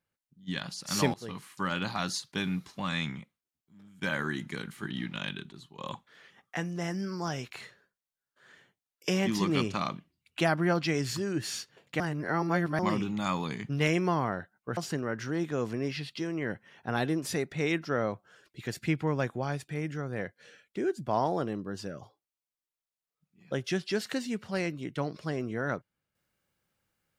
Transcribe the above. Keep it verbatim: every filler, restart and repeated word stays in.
Yes, and Simply. also Fred has been playing very good for United as well. And then, like, Antony, you look up top. Gabriel Jesus, Martinelli, Neymar, Wilson, Rodrigo, Vinicius Junior And I didn't say Pedro because people were like, why is Pedro there? Dude's balling in Brazil. Yeah. Like, just just because you play in, you don't play in Europe